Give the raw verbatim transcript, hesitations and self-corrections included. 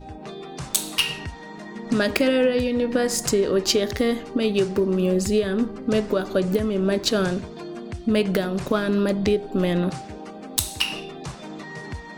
Makerere University ochike me yubu museum me gwako jami machon me gang kwan madit meno.